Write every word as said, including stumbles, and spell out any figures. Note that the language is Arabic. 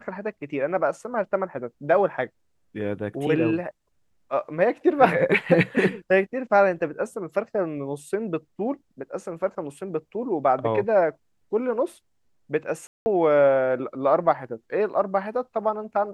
حتت كتير، انا بقسمها لثمان حتت، ده اول حاجه. يا ده كتير أوي. وال آه، ما هي كتير بقى. هي كتير فعلا. انت بتقسم الفرخه نصين بالطول، بتقسم الفرخه نصين بالطول، وبعد اه. كده كل نص بتقسمه آه، ل- لاربع حتت. ايه الاربع حتت؟ طبعا انت عن...